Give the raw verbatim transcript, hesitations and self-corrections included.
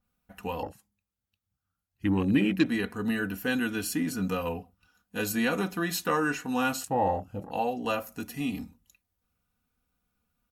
twelve. He will need to be a premier defender this season, though, as the other three starters from last fall have all left the team.